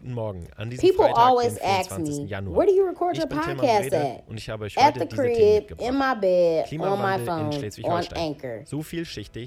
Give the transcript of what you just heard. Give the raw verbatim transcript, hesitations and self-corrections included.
Guten Morgen. An diesem People Freitag, always ask me, Januar. Where do you record your podcast at? Und ich habe euch at the crib, in my bed, on my phone, on Anchor. So vielschichtig.